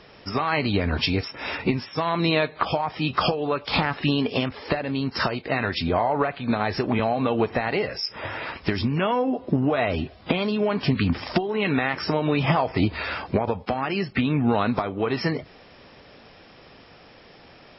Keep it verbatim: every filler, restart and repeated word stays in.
anxiety energy. It's insomnia, coffee, cola, caffeine, amphetamine type energy. You all recognize it. We all know what that is. There's no way anyone can be fully and maximally healthy while the body is being run by what is an